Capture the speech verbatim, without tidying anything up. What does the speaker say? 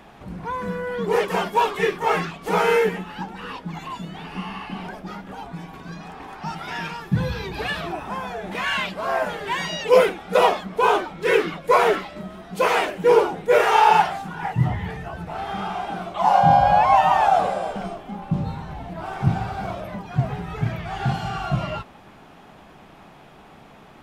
With the fucking freight train! With the fucking freight train, you bitch!